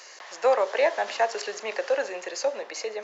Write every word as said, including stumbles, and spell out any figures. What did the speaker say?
Здорово, приятно общаться с людьми, которые заинтересованы в беседе.